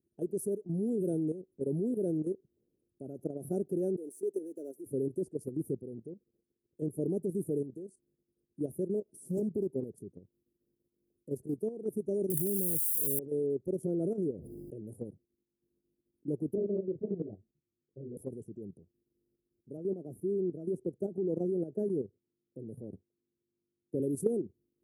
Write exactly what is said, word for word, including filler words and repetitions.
Hay que ser muy grande, pero muy grande, para trabajar creando en siete décadas diferentes, que se dice pronto, en formatos diferentes, y hacerlo siempre con éxito. Escritor, recitador de poemas o de prosa en la radio, el mejor. Locutor de radio fórmula, el mejor de su tiempo. Radio magazine, radio espectáculo, radio en la calle, el mejor. Televisión,